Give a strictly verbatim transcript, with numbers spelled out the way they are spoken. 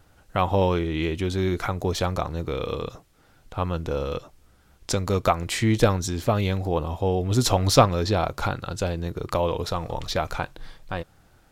然后也就是看过香港那个他们的整个港区这样子放烟火，然后我们是从上而下看啊，在那个高楼上往下看。那